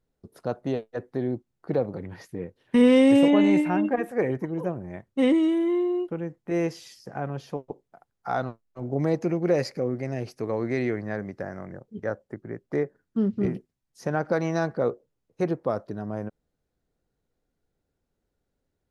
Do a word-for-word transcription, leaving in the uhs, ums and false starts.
使ってやってるクラブがありまして、でそこにさんかげつぐらい入れてくれたのね。えー、それで、あの、しょあのごメートルぐらいしか泳げない人が泳げるようになるみたいなのをやってくれて、うんうん、で背中になんかヘルパーって名前の